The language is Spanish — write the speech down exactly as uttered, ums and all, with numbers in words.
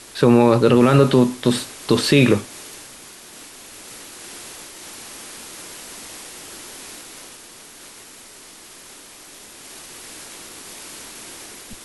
Somos regulando tu, tus, tus ciclos.